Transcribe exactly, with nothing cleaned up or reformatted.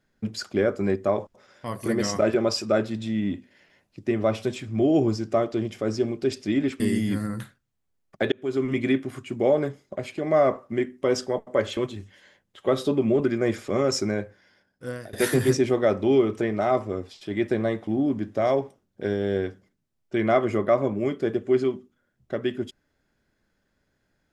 de bicicleta, né, e tal. Ó, que Aqui na minha legal. cidade é uma cidade de que tem bastante morros e tal, então a gente fazia muitas trilhas Ei, e aham. aí depois eu migrei pro futebol, né? Acho que é uma meio que parece que é uma paixão de, de quase todo mundo ali na infância, né? É. Até tentei ser jogador, eu treinava, cheguei a treinar em clube e tal. É, treinava, jogava muito, aí depois eu acabei que eu